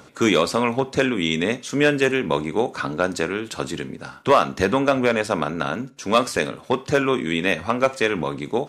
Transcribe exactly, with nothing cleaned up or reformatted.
그 여성을 호텔로 유인해 수면제를 먹이고 강간죄를 저지릅니다. 또한 대동강변에서 만난 중학생을 호텔로 유인해 환각제를 먹이고